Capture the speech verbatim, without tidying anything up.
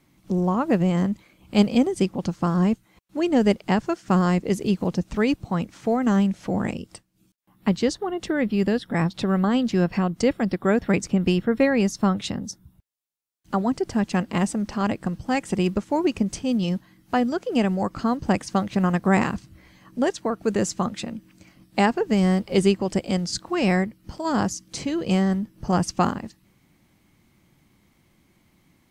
log of n, and n is equal to five, we know that f of five is equal to three point four nine four eight. I just wanted to review those graphs to remind you of how different the growth rates can be for various functions. I want to touch on asymptotic complexity before we continue by looking at a more complex function on a graph. Let's work with this function. F of n is equal to n squared plus two n plus five.